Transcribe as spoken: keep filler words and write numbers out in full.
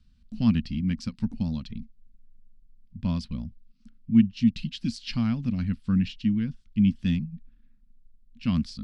Quantity makes up for quality. Boswell. Would you teach this child that I have furnished you with anything? Johnson.